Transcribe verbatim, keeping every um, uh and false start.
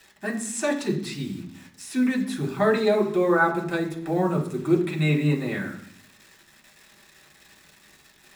And such a tea, suited to hearty outdoor appetites born of the good Canadian air.